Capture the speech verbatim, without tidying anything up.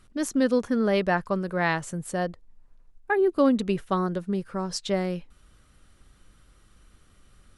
Miss Middleton lay back on the grass and said, "Are you going to be fond of me, Crossjay?"